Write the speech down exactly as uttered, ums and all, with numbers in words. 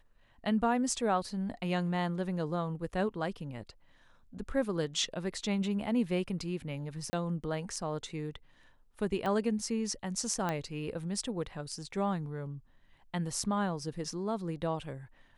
and by Mister Elton, a young man living alone without liking it, the privilege of exchanging any vacant evening of his own blank solitude for the elegancies and society of Mister Woodhouse's drawing-room, and the smiles of his lovely daughter,